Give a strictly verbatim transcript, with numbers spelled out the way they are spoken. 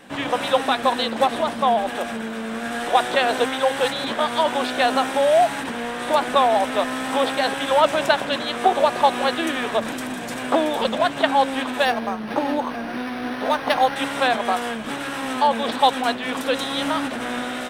Milon pas accordé, trois soixante. Droite quinze, Milon tenir, en gauche quinze à fond. soixante, gauche quinze, Milon un peu tard tenir, pour droite trente moins dur. Pour droite quarante dur ferme. Pour droite quarante dur ferme. En gauche trente moins dur tenir.